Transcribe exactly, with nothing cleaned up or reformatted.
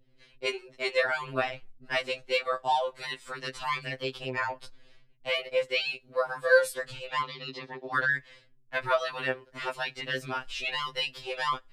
in, in their own way. I think they were all good for the time that they came out. And if they were reversed or came out in a different order, I probably wouldn't have liked it as much. You know, they came out